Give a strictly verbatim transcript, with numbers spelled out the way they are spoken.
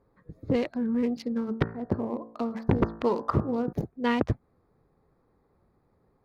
The original title of this book was Night